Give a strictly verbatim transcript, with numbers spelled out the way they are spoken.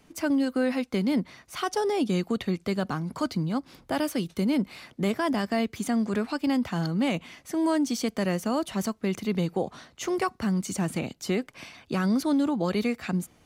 착륙을 할 때는 사전에 예고될 때가 많거든요. 따라서 이때는 내가 나갈 비상구를 확인한 다음에 승무원 지시에 따라서 좌석 벨트를 매고 충격 방지 자세, 즉 양손으로 머리를 감